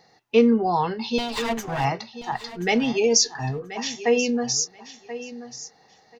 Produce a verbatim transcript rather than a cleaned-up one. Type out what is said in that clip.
In one he had read that many years ago a famous